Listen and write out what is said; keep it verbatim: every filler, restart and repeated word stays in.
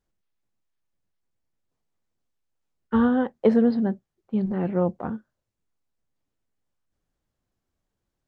Ah, eso no es una tienda de ropa.